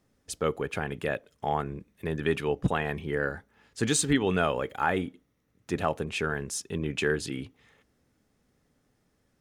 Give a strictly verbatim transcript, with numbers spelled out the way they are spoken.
spoke with trying to get on an individual plan here. So just so people know, like I did health insurance in New Jersey